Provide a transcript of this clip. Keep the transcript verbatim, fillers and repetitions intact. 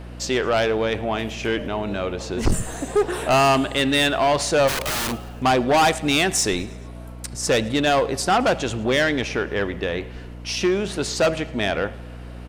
See it right away, Hawaiian shirt, no one notices. um, and then also, um, my wife, Nancy, said, you know, it's not about just wearing a shirt every day. Choose the subject matter